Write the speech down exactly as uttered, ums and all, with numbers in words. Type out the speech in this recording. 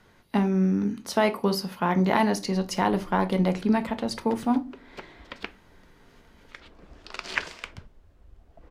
ähm, zwei große Fragen. Die eine ist die soziale Frage in der Klimakatastrophe.